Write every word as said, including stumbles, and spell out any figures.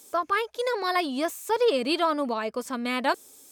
तपाईँ किन मलाई यसरी हेरिरहनुभएको छ, म्याडम?